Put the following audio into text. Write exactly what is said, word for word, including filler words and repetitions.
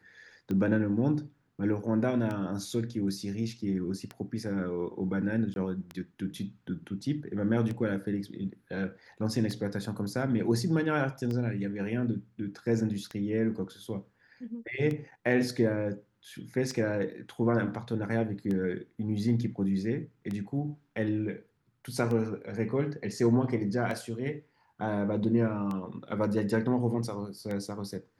de bananes au monde. Bah, le Rwanda, on a un sol qui est aussi riche, qui est aussi propice à- aux, aux bananes, genre de, de, tout de tout type. Et ma mère, du coup, elle a fait l'ex- euh, lancé une exploitation comme ça, mais aussi de manière artisanale. Il n'y avait rien de, de très industriel ou quoi que ce soit. Mhm. Et elle, ce qu'elle a fait, c'est qu'elle a trouvé un partenariat avec euh, une usine qui produisait. Et du coup, elle, toute sa ré- récolte, elle sait au moins qu'elle est déjà assurée. Elle va donner un, elle va di- directement revendre sa, re- sa- sa recette.